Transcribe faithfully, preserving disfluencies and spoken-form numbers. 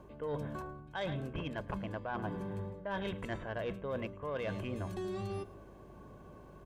ito ay hindi napakinabangan dahil pinasara ito ni Cory Aquino.